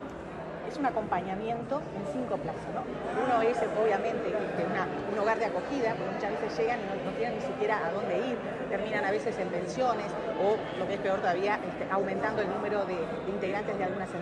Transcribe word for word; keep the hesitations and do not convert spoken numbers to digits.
Es un acompañamiento en cinco plazos, ¿no? Uno es, obviamente, este, una, un hogar de acogida, porque muchas veces llegan y no, no tienen ni siquiera a dónde ir, terminan a veces en pensiones o, lo que es peor todavía, este, aumentando el número de, de integrantes de algunas